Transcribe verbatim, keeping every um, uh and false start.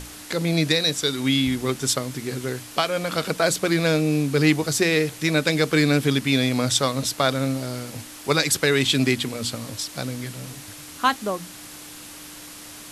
Kami ni Dennis, uh, we wrote the song together. Parang nakakataas pa rin ng balahibo kasi tinatanggap pa rin ng Filipino yung mga songs. Parang uh, walang expiration date yung mga songs. Parang gano'n. Hotdog.